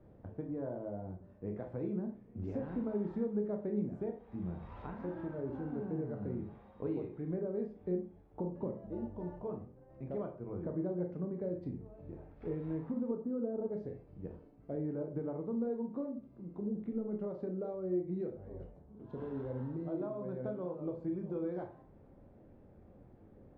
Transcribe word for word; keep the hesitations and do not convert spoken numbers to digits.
La feria eh, Cafeína, ya. Séptima edición de Cafeína. Séptima. Ah. Séptima edición de Feria Cafeína. Oye. Por primera vez en Concón. En Concón. ¿En Cap qué parte, Rodrigo? Capital Gastronómica de Chile. Ya. En el Club Deportivo de la R P C. Ya. Ahí de la, de la rotonda de Concón, como un kilómetro hacia el lado de Quillota. Se puede llegar en mil, al lado donde están los, los cilindros de gas.